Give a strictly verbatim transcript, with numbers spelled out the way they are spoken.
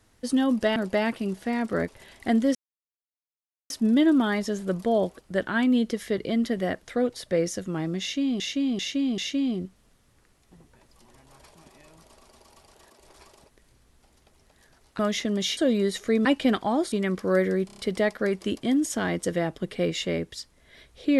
is no back or backing fabric, and this minimizes the bulk that I need to fit into that throat space of my machine. Machine, machine, machine. Motion machine also use free. I can also use embroidery to decorate the insides of applique shapes. Here